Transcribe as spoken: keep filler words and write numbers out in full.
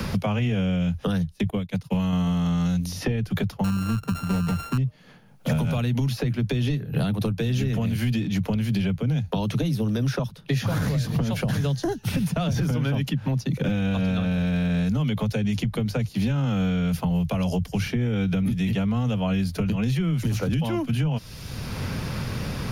Paris, euh, ouais. c'est quoi, quatre-vingt-dix-sept ou quatre-vingt-dix-huit quand on voit Barclay. Tu compares les Bulls avec le P S G, j'ai rien contre le P S G. Du point, mais... de vue des, du point de vue des Japonais. Bon, en tout cas, ils ont le même short. Les shorts, ouais, ils ont les shorts identiques. C'est son même équipementier. Euh, non, mais quand t'as une équipe comme ça qui vient, enfin, euh, on va pas leur reprocher d'amener des gamins, d'avoir les étoiles dans les yeux. Je mais pas du tout. Un peu dur.